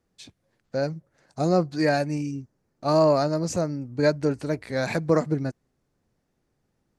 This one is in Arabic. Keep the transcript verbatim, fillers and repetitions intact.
فاهم. انا ب- يعني اه انا مثلا بجد قلت لك احب اروح بالمزاج.